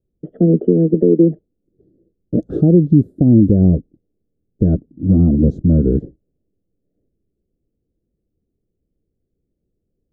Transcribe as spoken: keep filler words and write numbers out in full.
I was twenty-two as a baby. How did you find out that Ron was murdered?